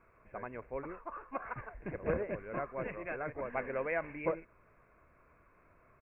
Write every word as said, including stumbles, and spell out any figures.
tamaño folio. ¿Se puede? Folio, el A cuatro, el A cuatro, para que lo vean bien.